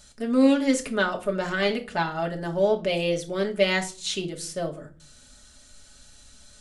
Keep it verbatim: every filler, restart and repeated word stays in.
The moon has come out from behind a cloud, and the whole bay is one vast sheet of silver.